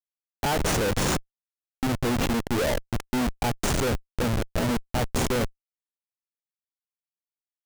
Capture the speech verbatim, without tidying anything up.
access innovation to all, access and access